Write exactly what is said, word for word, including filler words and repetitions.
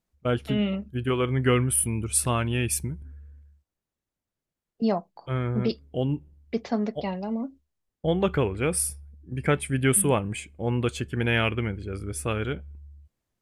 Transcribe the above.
Belki Hmm, videolarını görmüşsündür. Saniye ismi. yok. Ee, Bir, on, bir tanıdık o- geldi ama. Onda kalacağız. Birkaç videosu varmış. Onu da çekimine yardım edeceğiz vesaire.